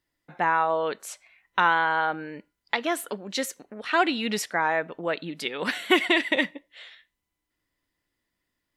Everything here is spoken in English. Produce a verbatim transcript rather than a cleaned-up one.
about, um, I guess, just how do you describe what you do?